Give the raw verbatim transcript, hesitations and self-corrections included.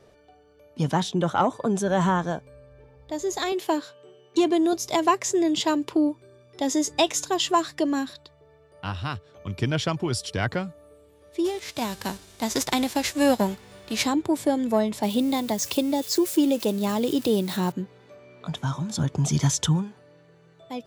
Wir waschen doch auch unsere Haare. Das ist einfach. Ihr benutzt Erwachsenen-Shampoo. Das ist extra schwach gemacht. Aha, und Kindershampoo ist stärker? Viel stärker. Das ist eine Verschwörung. Die Shampoo-Firmen wollen verhindern, dass Kinder zu viele geniale Ideen haben. Und warum sollten sie das tun? Weil